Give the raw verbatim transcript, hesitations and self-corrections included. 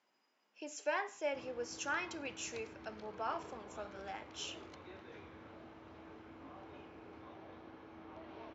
His friend said he was trying to retrieve a mobile phone from the ledge.